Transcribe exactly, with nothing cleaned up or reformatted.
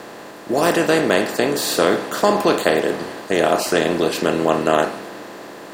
"Why do they make things so complicated?" he asked the Englishman one night.